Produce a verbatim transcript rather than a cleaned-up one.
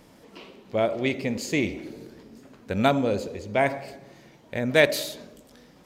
But we can see the numbers is back, and that's